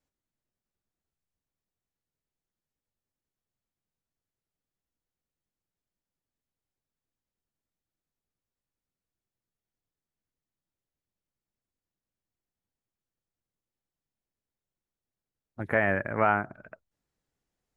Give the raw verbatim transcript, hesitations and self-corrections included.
Ok, và